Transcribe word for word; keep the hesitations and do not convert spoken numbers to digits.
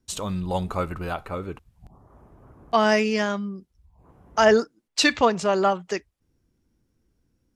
on long COVID without COVID? I um, I two points I love that